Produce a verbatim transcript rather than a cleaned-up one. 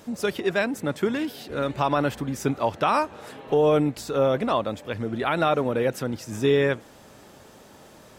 Solche Events natürlich. Ein paar meiner Studis sind auch da. Und äh, genau, dann sprechen wir über die Einladung. Oder jetzt, wenn ich sie sehe,